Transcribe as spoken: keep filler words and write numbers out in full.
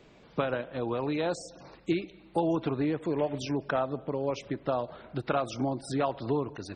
para a U L S e, ao outro dia, foi logo deslocado para o Hospital de Trás-os-Montes e Alto Douro. Quer dizer,